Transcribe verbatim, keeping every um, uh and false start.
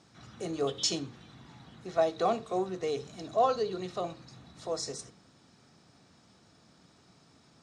in your team if I don't go there in all the uniformed forces.